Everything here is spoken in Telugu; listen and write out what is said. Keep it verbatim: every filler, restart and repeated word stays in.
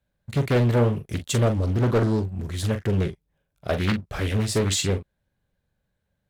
ఆరోగ్య కేంద్రం ఇచ్చిన మందుల గడువు ముగిసినట్టుంది. అది భయమేసే విషయం.